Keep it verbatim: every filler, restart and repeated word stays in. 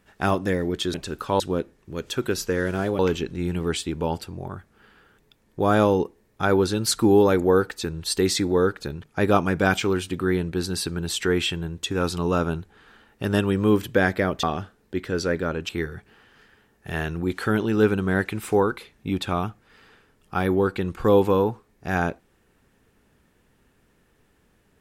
out there, which is to call what, what took us there. And I went to college at the University of Baltimore. While I was in school, I worked, and Stacy worked, and I got my bachelor's degree in business administration in two thousand eleven. And then we moved back out to Utah because I got a job here. And we currently live in American Fork, Utah. I work in Provo at